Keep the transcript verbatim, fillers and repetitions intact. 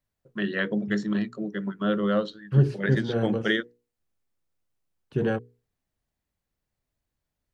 Me llega como que esa imagen como que muy madrugados y Uy, pues pobrecitos nada con más. frío. Yo nada